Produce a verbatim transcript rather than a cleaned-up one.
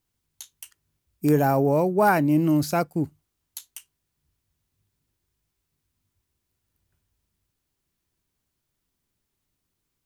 Ìràwọ̀ wà nínú sákù.